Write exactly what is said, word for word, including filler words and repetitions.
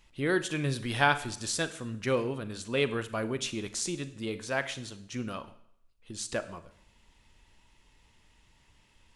He urged in his behalf his descent from Jove and his labors by which he had exceeded the exactions of Juno, his stepmother.